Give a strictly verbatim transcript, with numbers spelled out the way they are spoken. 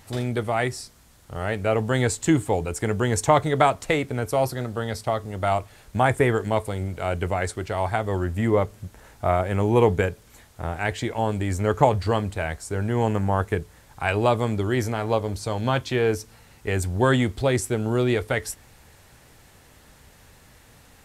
shuffling device. All right, that'll bring us twofold. That's going to bring us talking about tape, and that's also going to bring us talking about my favorite muffling uh, device, which I'll have a review up uh, in a little bit, uh, actually on these, and they're called DrumTechs. They're new on the market. I love them. The reason I love them so much is, is where you place them really affects